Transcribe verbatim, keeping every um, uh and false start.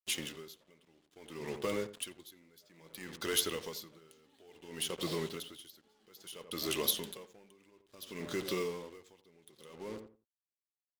cinci vezi pentru fonduri europene, cel puțin estimativ creșterea față de P O R două mii șapte două mii treisprezece este peste șaptezeci la sută a fondurilor, astfel încât avem foarte multă treabă.